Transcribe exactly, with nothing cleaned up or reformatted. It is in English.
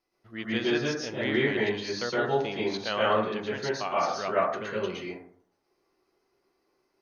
revisits and rearranges several themes found in different spots throughout the trilogy.